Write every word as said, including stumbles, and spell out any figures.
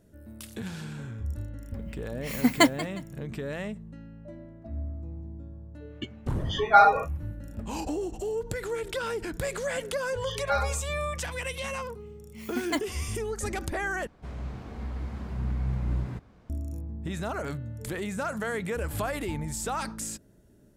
Okay, okay, okay. Oh, oh, big red guy! Big red guy! Look at him, he's huge! I'm gonna get him! He looks like a parrot! He's not a, he's not very good at fighting, he sucks!